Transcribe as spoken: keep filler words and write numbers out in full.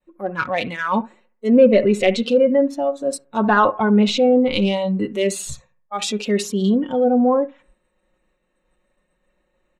or not right now, then they've at least educated themselves as, about our mission and this foster care scene a little more.